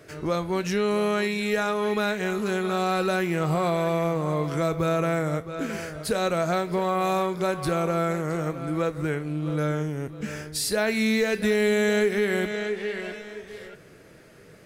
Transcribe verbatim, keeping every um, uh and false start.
ووجوه يومئذ عليها غبرة ترهقها قترة وذلة سيدي